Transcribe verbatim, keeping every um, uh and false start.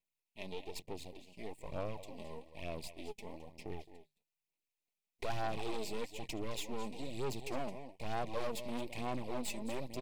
and it is presented here for all to know as the eternal truth. God is extraterrestrial, and He is eternal. God loves mankind and wants humanity